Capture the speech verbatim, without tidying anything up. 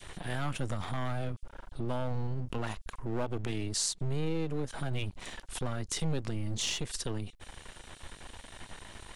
Out of the hive, long black robber bees smeared with honey fly timidly and shiftily.